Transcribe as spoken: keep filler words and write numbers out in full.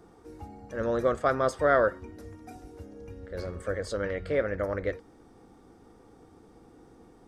And I'm only going five miles per hour. Because I'm freaking swimming in a cave and I don't want to get